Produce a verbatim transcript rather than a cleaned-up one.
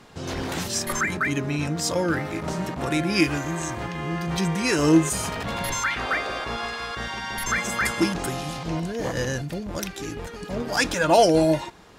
It's just creepy to me, I'm sorry. But it is. It just is. It's creepy. I don't like it. I don't like it at all.